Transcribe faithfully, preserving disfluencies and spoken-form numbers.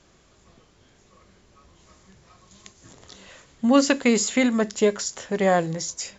музыка из фильма текст реальность